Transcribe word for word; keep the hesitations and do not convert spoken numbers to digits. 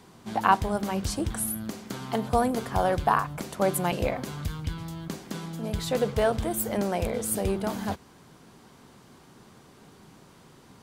the apple of my cheeks, and pulling the color back towards my ear. Make sure to build this in layers so you don't have